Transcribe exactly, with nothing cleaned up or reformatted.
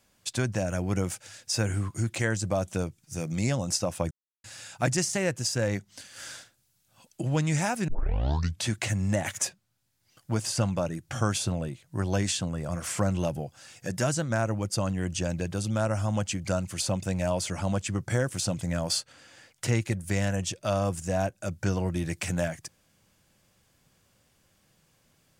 understood that, I would have said, who, who cares about the, the meal and stuff like that. I just say that to say, when you have to connect with somebody personally, relationally, on a friend level, it doesn't matter what's on your agenda. It doesn't matter how much you've done for something else or how much you prepare for something else. Take advantage of that ability to connect.